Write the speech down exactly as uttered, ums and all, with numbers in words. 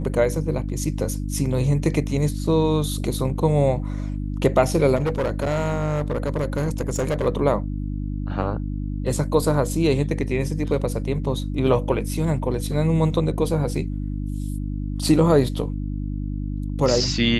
rompecabezas de las piecitas, sino hay gente que tiene estos que son como que pase el alambre por acá, por acá, por acá, hasta que salga por el otro lado. Ajá. Esas cosas así, hay gente que tiene ese tipo de pasatiempos y los coleccionan, coleccionan un montón de cosas así. Sí los ha visto por ahí. Sí,